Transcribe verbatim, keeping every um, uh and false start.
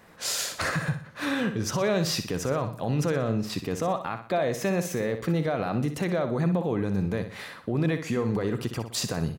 서현 씨께서요, 엄서연 씨께서 아까 에스엔에스에 푸니가 람디 태그하고 햄버거 올렸는데 오늘의 귀여움과 이렇게 겹치다니